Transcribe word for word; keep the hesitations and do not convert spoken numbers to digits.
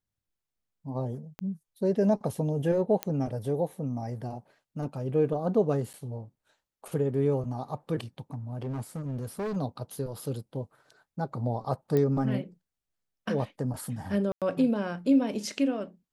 はい。それでなんかそのじゅうごふんならじゅうごふんの間、なんかいろいろアドバイスをくれるようなアプリとかもありますんで、そういうのを活用すると、なんかもうあっという間にはい。あ、終わってますね。あの、今、今いちキロ